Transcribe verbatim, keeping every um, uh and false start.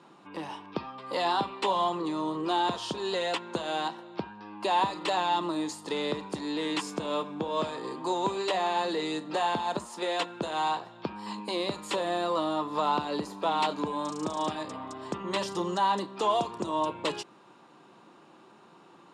yeah. Я помню наше лето, когда мы встретились с тобой, гуляли до рассвета и целовались под луной. Между нами то окно, почему